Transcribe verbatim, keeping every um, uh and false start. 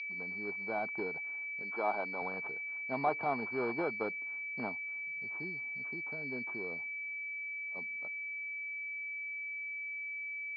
I mean, he was that good, and Ja had no answer. Now, Mike Conley's really good, but, you know, if he, if he turned into a, a, a